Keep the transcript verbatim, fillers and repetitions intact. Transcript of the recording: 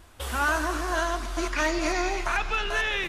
I believe.